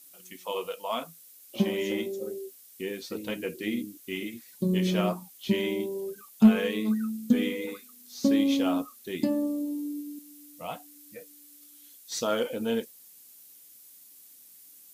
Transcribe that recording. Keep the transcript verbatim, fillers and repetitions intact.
if you follow that line, G, yeah, so take that D, E, F sharp, G, A, B, C sharp, D, right? Yep. So, and then if